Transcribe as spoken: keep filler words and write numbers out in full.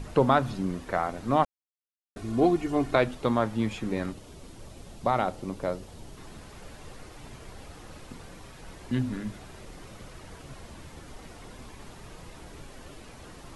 Tomar vinho, cara. Nossa, morro de vontade de tomar vinho chileno. Barato, no caso. Uhum.